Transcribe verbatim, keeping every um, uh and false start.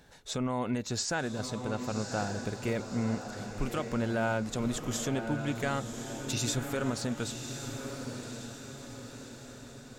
sono necessarie da sempre da far notare, perché mh, purtroppo nella diciamo, discussione pubblica ci si sofferma sempre su